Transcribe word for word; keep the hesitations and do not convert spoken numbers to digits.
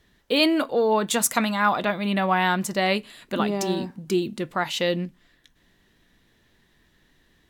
in or just coming out. I don't really know where I am today, but like yeah. deep, deep depression.